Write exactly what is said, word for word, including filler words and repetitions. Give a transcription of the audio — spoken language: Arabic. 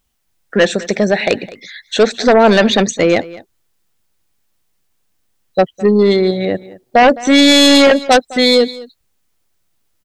كده شفت كذا حاجة. شفت طبعا لام شمسية، خطير خطير خطير.